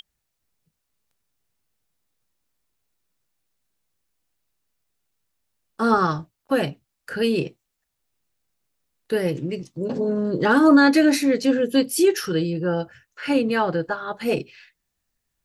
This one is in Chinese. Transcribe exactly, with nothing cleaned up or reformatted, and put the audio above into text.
啊，会可以。对你，嗯，然后呢，这个是就是最基础的一个配料的搭配。